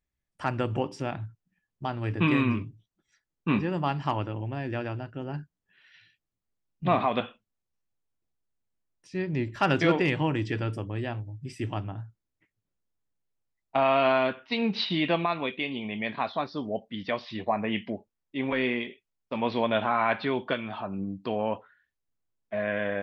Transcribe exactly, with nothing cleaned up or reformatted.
Thunderbolts 啊，漫威的电影，嗯、我觉得蛮好的。我们来聊聊那个啦。那、嗯、好的。其实你看了这个电影后，你觉得怎么样？你喜欢吗？呃，近期的漫威电影里面，它算是我比较喜欢的一部，因为怎么说呢，它就跟很多呃